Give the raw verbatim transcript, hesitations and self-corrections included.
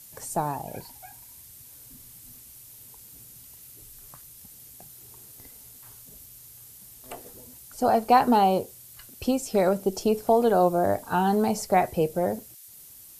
side. So I've got my piece here with the teeth folded over on my scrap paper.